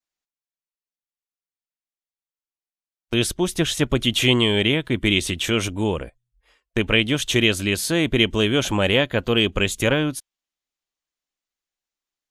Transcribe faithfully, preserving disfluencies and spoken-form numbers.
Ты спустишься по течению рек и пересечешь горы. Ты пройдешь через леса и переплывешь моря, которые простираются